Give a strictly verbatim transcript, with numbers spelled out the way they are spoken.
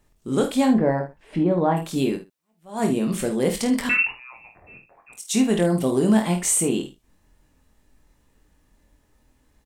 Look younger, feel like you. Volume for lift and comfort. Juvederm Voluma X C.